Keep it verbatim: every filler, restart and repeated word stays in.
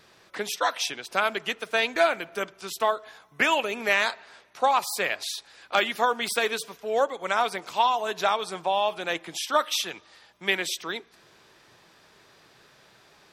construction. It's time to get the thing done, to, to, to start building that process. Uh, you've heard me say this before, but when I was in college, I was involved in a construction ministry.